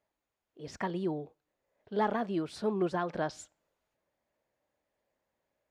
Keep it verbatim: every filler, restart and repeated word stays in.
És Caliu. La ràdio som nosaltres.